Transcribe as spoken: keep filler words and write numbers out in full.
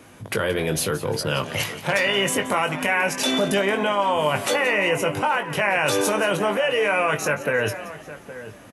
driving in circles now. Hey, it's a podcast. What do you know? Hey, it's a podcast. So there's no video except there is.